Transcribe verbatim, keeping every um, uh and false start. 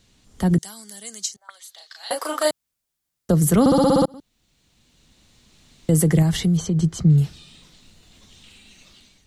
Тогда у норы начиналась такая круговерть, что взрослые с разыгравшимися детьми.